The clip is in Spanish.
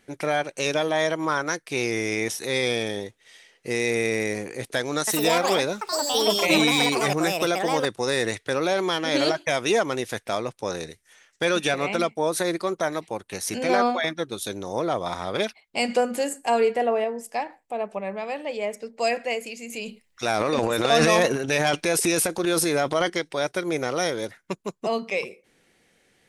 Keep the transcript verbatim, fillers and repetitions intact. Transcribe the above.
entrar era la hermana que es eh, eh, está en una La silla silla de de ruedas. ruedas Ok. Ok. y es una escuela como de poderes, pero la hermana era la Ujú. que había manifestado los poderes. Pero ya no te la Ok. puedo seguir contando porque si te la No. cuento, entonces no la vas a ver. Entonces, ahorita la voy a buscar para ponerme a verla y ya después poderte decir si sí Claro, me lo gustó bueno o es no. de- dejarte así esa curiosidad para que puedas terminarla de ver. Ok.